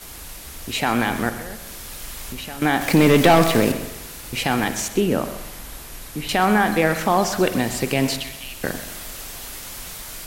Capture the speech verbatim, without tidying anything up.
You shall not murder. You shall not commit adultery. You shall not steal. You shall not bear false witness against your neighbor.